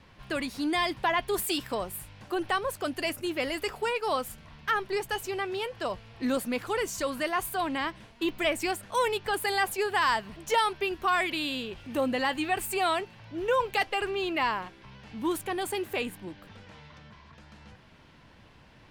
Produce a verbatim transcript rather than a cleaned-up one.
Original para tus hijos. Contamos con tres niveles de juegos, amplio estacionamiento, los mejores shows de la zona y precios únicos en la ciudad. Jumping Party, donde la diversión nunca termina. Búscanos en Facebook.